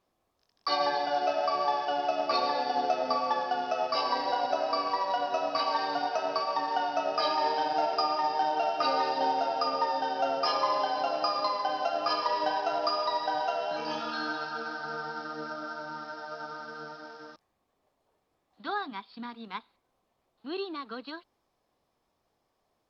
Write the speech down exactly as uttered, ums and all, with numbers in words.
ドアが閉まります。無理なご乗車